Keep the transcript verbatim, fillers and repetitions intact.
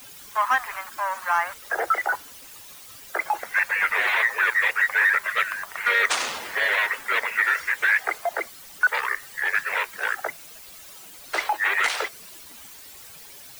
four hundred four right.